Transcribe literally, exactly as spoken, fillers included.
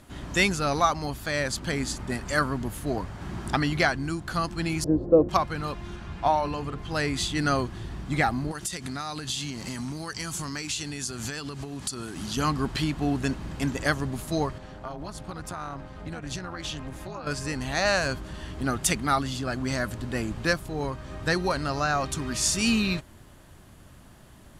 Things are a lot more fast-paced than ever before. I mean, you got new companies and stuff popping up all over the place. You know, you got more technology and more information is available to younger people than in the ever before. Uh, once upon a time, you know, the generations before us didn't have, you know, technology like we have today. Therefore, they wasn't allowed to receive